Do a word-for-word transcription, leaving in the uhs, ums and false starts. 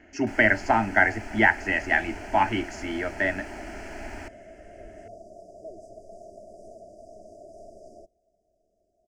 supersankari sit jäksee siellä niitä pahiksi, joten